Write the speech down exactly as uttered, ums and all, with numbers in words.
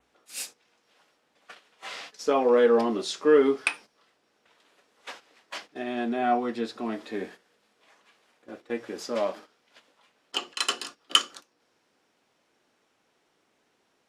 accelerator on the screw. And now we're just going to gotta take this off.